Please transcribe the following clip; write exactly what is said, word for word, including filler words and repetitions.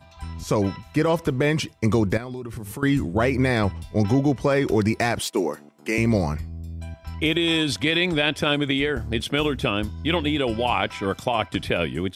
So get off the bench and go download it for free right now on Google Play or the App Store. Game on. It is getting that time of the year. It's Miller time. You don't need a watch or a clock to tell you. It's